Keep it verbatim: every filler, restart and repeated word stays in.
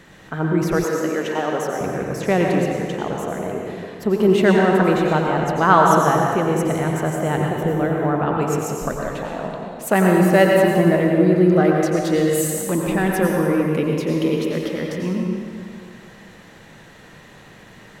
um, resources that your child is learning or the strategies that your child is learning. So we can share more information about that as well so that families can access that and hopefully learn more about ways to support their child. Simon, you said something that I really liked, which is when parents are worried, they need to engage their care team.